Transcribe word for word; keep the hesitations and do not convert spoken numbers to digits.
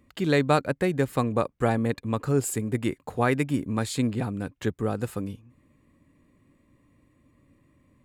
ꯀꯤ ꯂꯩꯕꯥꯛ ꯑꯇꯩꯗ ꯐꯪꯕ ꯄ꯭ꯔꯥꯏꯃꯦꯠ ꯃꯈꯜꯁꯤꯡꯗꯒꯤ ꯈ꯭ꯋꯥꯏꯗꯒꯤ ꯃꯁꯤꯡ ꯌꯥꯝꯅ ꯇ꯭ꯔꯤꯄꯨꯔꯥꯗ ꯐꯪꯏ꯫